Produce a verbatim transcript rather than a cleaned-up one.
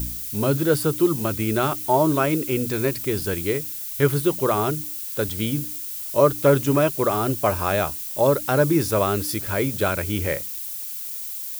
मदरसतुल Medina online internet के ज़रिए हिफ़्ज़ कुरान, तजवीद और तर्जुमा कुरान पढ़ाया और अरबी ज़बान सिखाई जा रही है।